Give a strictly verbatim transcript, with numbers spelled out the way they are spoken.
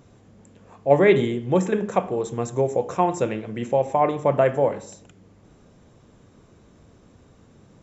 already Muslim couples must go for counselling before filing for divorce